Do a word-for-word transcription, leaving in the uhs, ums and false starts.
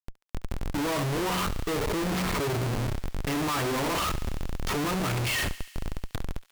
O amor é como fogo, é maior, fuma mais.